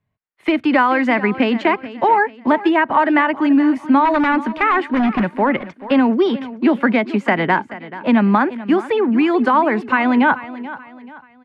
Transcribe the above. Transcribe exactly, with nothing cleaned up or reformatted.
fifty dollars every paycheck, or let the app automatically move small amounts of cash when you can afford it. In a week, you'll forget you set it up. In a month, you'll see real dollars piling up.